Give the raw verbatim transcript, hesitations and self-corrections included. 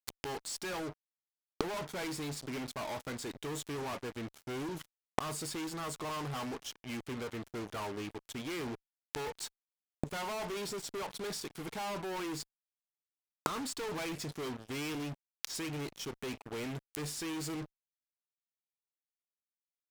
but still, a lot of praise needs to be given to that offense. It does feel like they've improved as the season has gone on. How much you think they've improved, I'll leave up to you. But there are reasons to be optimistic for the Cowboys. I'm still waiting for a really signature big win this season.